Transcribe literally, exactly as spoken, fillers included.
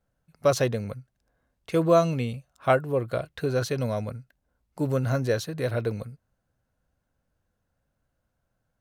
बासायदोंमोन, थेवबो आंनि हार्ड वर्कआ थोजासे नङामोन। गुबुन हान्जायासो देरहादोंमोन।